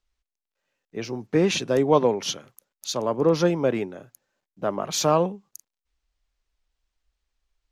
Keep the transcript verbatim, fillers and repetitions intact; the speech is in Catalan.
És un peix d'aigua dolça, salabrosa i marina, demersal.